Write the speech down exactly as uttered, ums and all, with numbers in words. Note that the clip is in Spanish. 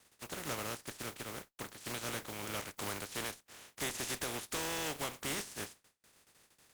Entonces la verdad es que sí lo quiero ver, porque sí me sale como de las recomendaciones que dice, si te gustó One Piece, es-